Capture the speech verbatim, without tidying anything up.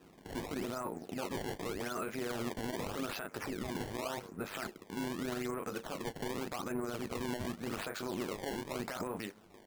think about what, you know, if you're going to affect the people as well, the fact, you know, you were up at the top of the board back then with everybody, it affects a little bit of what we got over you.